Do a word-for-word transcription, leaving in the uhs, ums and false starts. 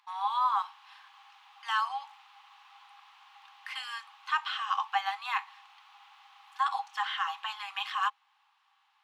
อ๋อแล้วคือถ้าผ่าออกไปแล้วเนี่ยหน้าอกจะหายไปเลยไหมคะ